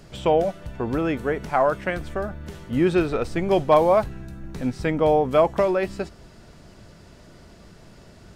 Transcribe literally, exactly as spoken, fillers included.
sole for really great power transfer. Uses a single B O A and single Velcro lace system.